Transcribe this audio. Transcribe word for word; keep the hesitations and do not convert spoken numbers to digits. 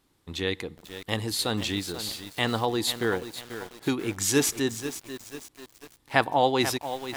and Jacob, and his son Jesus, and the Holy Spirit, who existed, have always existed,